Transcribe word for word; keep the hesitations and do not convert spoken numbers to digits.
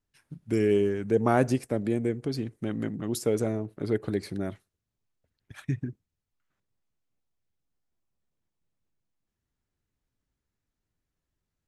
de, de Magic también, de, pues sí, me, me, me gusta esa, eso de coleccionar.